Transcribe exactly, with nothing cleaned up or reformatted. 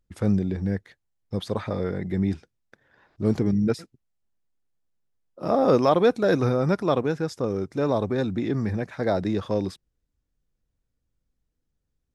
الفن اللي هناك. ده بصراحة جميل. لو انت من الناس. اه العربيات، لا ال- هناك العربيات يا اسطى، تلاقي العربية البي ام هناك حاجة عادية خالص.